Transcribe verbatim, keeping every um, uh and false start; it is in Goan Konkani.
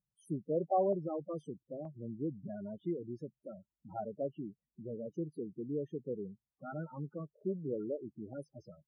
सुपर पावर जावपाक सोदता म्हणजे ज्ञानाची अधिसत्ता भारताची जगाचेर चलतली अशे तरेन, कारण आमकां खूब व्हडलो इतिहास आसा.